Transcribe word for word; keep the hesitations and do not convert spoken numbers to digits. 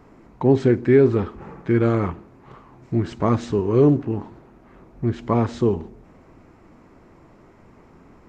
com certeza terá um espaço amplo, um espaço